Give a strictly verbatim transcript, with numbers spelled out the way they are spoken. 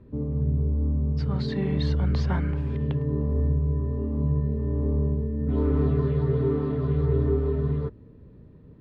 So süß und sanft.